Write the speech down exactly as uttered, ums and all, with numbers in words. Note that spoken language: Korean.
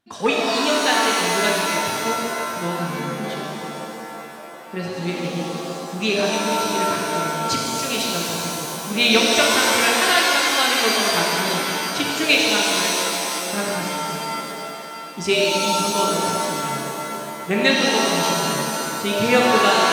거의 이 년간의 정도가 들어가는 거죠. 그래서 우리에게 우리의 가정의 시기를 갖고 집중의 시간을 갖고 우리의 영적 상태를 하나님 하는 것으로 갖고 집중의 시간을 가져가겠습니다. 이제 이 전도는 랩런트도 보시면 저희 개혁보다